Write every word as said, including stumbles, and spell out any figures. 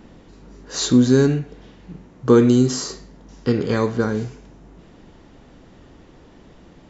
Suzann Burnice and Alvie